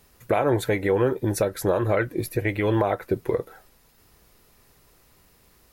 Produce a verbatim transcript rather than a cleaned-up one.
Planungsregion in Sachsen-Anhalt ist die Region Magdeburg.